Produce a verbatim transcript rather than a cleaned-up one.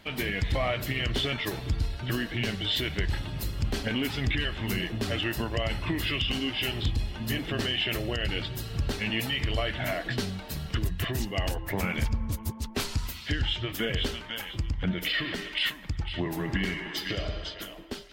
Monday at five p.m. Central, three p.m. Pacific. And listen carefully as we provide crucial solutions, information awareness, and unique life hacks to improve our planet. Pierce the veil, and the truth will reveal itself.